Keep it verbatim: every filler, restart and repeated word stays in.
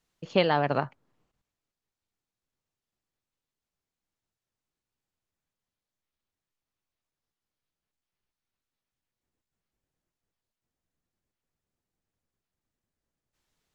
Dejé, la verdad.